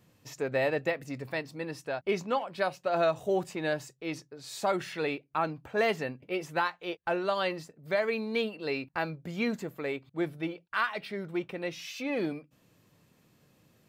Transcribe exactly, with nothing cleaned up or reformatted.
There, the Deputy Defence Minister, is not just that her haughtiness is socially unpleasant, it's that it aligns very neatly and beautifully with the attitude we can assume